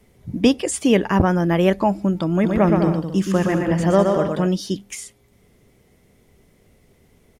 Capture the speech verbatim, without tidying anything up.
Big Steel abandonaría el conjunto muy, muy pronto, pronto y fue reemplazado por Tony Hicks.